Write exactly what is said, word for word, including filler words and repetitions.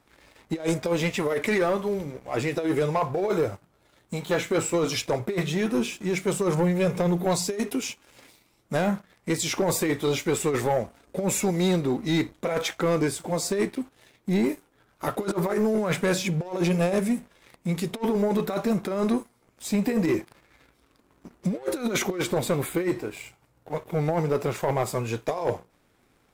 E aí então a gente vai criando um... A gente está vivendo uma bolha em que as pessoas estão perdidas e as pessoas vão inventando conceitos, né? Esses conceitos as pessoas vão consumindo e praticando esse conceito e a coisa vai numa espécie de bola de neve em que todo mundo está tentando se entender. Muitas das coisas que estão sendo feitas com o nome da transformação digital